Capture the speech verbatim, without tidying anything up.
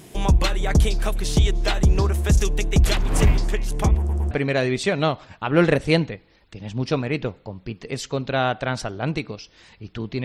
Primera división, no, hablo el reciente. Tienes mucho mérito, compites contra transatlánticos y tú tienes